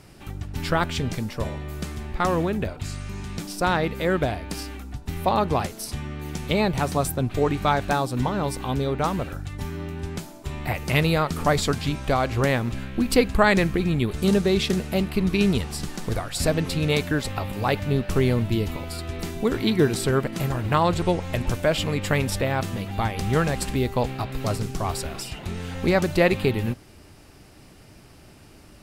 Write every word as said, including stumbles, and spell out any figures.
traction control, power windows, side airbags, fog lights, and has less than forty-five thousand miles on the odometer. At Antioch Chrysler Jeep Dodge Ram, we take pride in bringing you innovation and convenience with our seventeen acres of like-new pre-owned vehicles. We're eager to serve, and our knowledgeable and professionally trained staff make buying your next vehicle a pleasant process. We have a dedicated